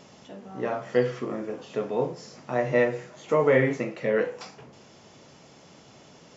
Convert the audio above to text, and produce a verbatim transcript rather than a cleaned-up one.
ya fresh fruit and vegetables I have strawberries and carrots